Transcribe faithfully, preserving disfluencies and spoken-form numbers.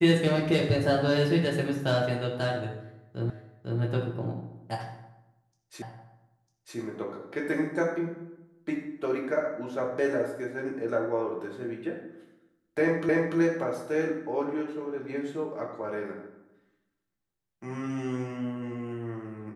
Sí, es que me quedé pensando eso y ya se me estaba haciendo tarde. Entonces, entonces me tocó como, ah, Sí, sí me toca. ¿Qué técnica pin- pictórica usa Velázquez en El aguador de Sevilla? Temple, pastel, óleo sobre lienzo, acuarela. Mm,